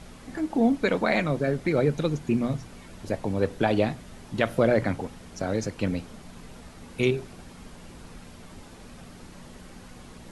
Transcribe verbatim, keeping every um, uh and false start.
Cancún, pero bueno, o sea, digo, hay otros destinos, o sea, como de playa, ya fuera de Cancún, ¿sabes? Aquí en México. Eh,